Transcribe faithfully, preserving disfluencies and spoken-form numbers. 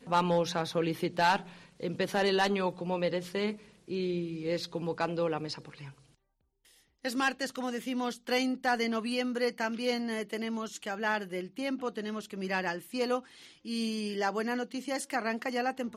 Vamos a solicitar empezar el año como merece y es convocando la Mesa por León. Es martes, como decimos, treinta de noviembre. También eh, tenemos que hablar del tiempo, tenemos que mirar al cielo y la buena noticia es que arranca ya la temporada.